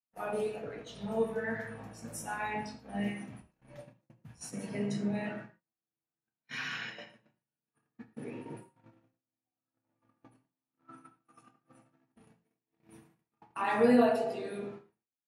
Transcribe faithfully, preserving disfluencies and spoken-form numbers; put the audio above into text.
body, but reaching over, opposite side, leg, sink into it. Breathe. I really like to do